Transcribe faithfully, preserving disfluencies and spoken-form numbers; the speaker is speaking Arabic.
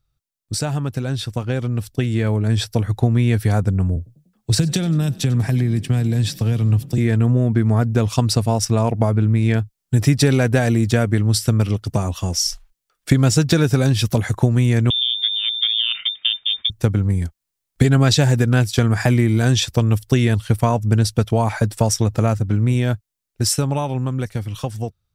وساهمت الأنشطة غير النفطية والأنشطة الحكومية في هذا النمو. وسجل الناتج المحلي الإجمالي للأنشطة غير النفطية نمو بمعدل خمسة فاصلة أربعة بالمئة نتيجة للأداء الإيجابي المستمر للقطاع الخاص، فيما سجلت الأنشطة الحكومية نمو ستة بالمئة، بينما شهد الناتج المحلي للأنشطة النفطية انخفاض بنسبة واحد فاصلة ثلاثة بالمئة لاستمرار المملكة في الخفض